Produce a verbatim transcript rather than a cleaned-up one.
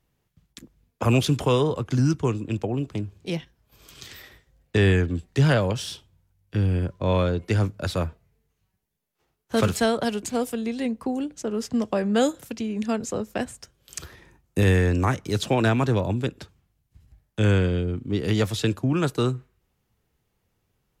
Har du nogensinde prøvet at glide på en, en bowlingbane? Ja. Øh, det har jeg også. Øh, og det har, altså... Har du, taget, har du taget for lille en kugle, så du sådan røg med, fordi din hånd sad fast? Øh, nej, jeg tror nærmere, det var omvendt. Øh, jeg får sendt kuglen afsted.